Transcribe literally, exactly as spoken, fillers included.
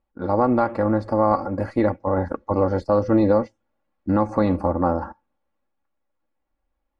La banda, que aún estaba de gira por, por los Estados Unidos, no fue informada.